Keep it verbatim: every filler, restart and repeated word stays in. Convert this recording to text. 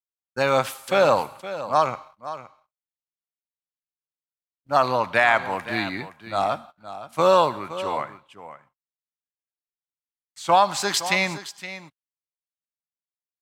They were filled. filled. Not, not, not a little dab will do you. Do no. You. no. Filled with filled joy. With joy. Psalm sixteen, Psalm sixteen